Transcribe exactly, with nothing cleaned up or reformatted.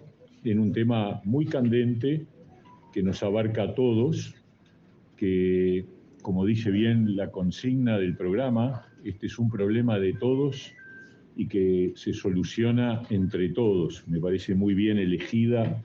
en un tema muy candente que nos abarca a todos, que, como dice bien la consigna del programa, este es un problema de todos y que se soluciona entre todos. Me parece muy bien elegida